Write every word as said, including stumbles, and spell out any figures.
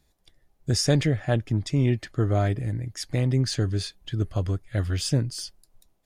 The centre had continued to provide an expanding service to the public ever since.